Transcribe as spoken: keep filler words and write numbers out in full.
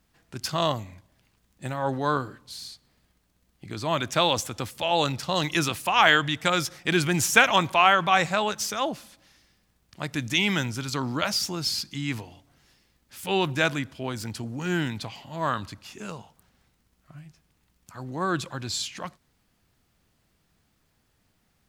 the tongue and our words. He goes on to tell us that the fallen tongue is a fire because it has been set on fire by hell itself. Like the demons, it is a restless evil, full of deadly poison to wound, to harm, to kill. Right? Our words are destructive.